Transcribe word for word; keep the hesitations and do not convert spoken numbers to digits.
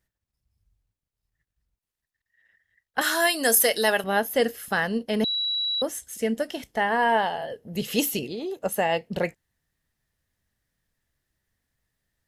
Ay, no sé, la verdad, ser fan en estos siento que está difícil. O sea,